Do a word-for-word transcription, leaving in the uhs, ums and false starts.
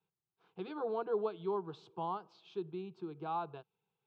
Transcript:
Have you ever wondered what your response should be to a God that